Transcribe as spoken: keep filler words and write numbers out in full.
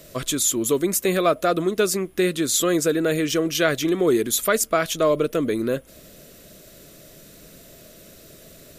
Norte e Sul. Os ouvintes têm relatado muitas interdições ali na região de Jardim Limoeiro. Isso faz parte da obra também, né?